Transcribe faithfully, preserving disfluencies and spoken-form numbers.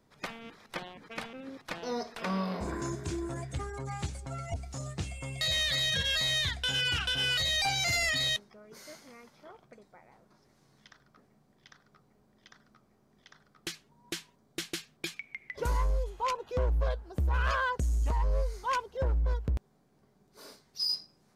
Doritos Nacho preparados. Jones barbecue foot massage. Jones barbecue foot.